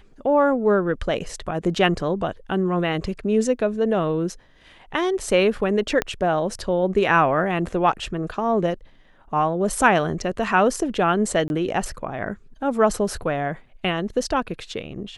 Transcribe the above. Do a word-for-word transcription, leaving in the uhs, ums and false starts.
or were replaced by the gentle but unromantic music of the nose, and save when the church bells tolled the hour and the watchman called it, all was silent at the house of John Sedley, Esquire, of Russell Square, and the Stock Exchange.